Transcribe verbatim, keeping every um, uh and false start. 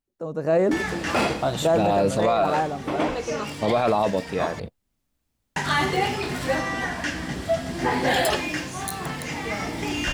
انت متخيل؟ تخيل ده كان صباح العالم. صباح العبط يعني.